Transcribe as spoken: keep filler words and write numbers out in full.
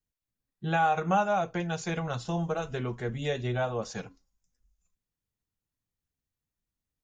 La Armada apenas era una sombra de lo que había llegado a ser.